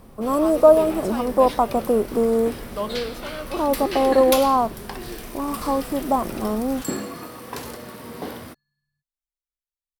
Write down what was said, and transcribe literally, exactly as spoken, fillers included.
แม่นี่ก็ยังเห็นทำตัวปกติดีใครจะไปรู้หรอกว่าเขาคิดแบบนั้น